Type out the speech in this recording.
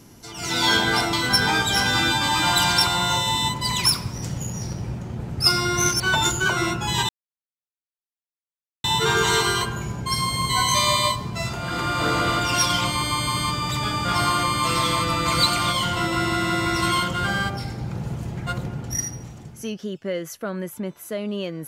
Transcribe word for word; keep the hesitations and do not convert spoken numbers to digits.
Zookeepers from the Smithsonian's